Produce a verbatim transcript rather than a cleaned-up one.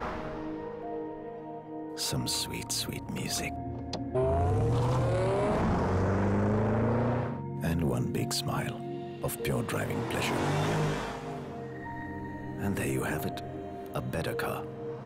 Some sweet, sweet music. And one big smile of pure driving pleasure. And there you have it, a better car.